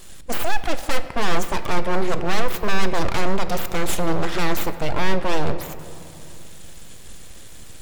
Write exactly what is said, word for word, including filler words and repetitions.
The secret fact was that Edwin had once more been under discussion in the house of the Orgreaves.